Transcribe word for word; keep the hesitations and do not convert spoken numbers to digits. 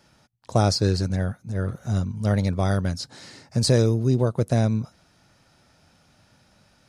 classes and their their um, learning environments. And so we work with them